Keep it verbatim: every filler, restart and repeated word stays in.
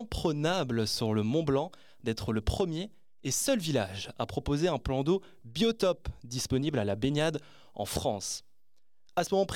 imprenable sur le Mont Blanc d'être le premier et seul village à proposer un plan d'eau Biotope disponible à la baignade en France. À ce moment